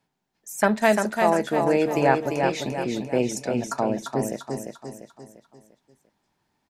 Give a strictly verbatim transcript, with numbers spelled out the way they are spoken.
Sometimes, Sometimes the college will waive the application fee based on the college visit.